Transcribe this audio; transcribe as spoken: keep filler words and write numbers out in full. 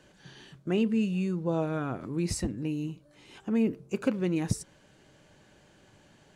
Maybe you were recently, I mean, it could have been yes.